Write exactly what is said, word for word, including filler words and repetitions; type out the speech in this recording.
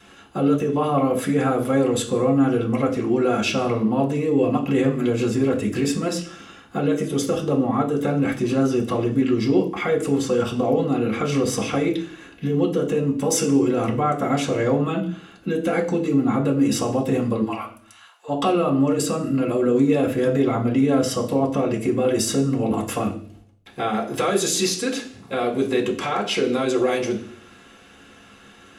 التي ظهر فيها فيروس كورونا للمرة الأولى الشهر الماضي، ونقلهم إلى جزيرة كريسماس التي تستخدم عادة لاحتجاز طالبي اللجوء، حيث سيخضعون للحجر الصحي لمدة تصل إلى أربعة عشر يوما للتأكد من عدم إصابتهم بالمرض. وقال موريسون أن الأولوية في هذه العملية ستعطى لكبار السن والأطفال. Uh, those assisted uh, with their departure and those arranged with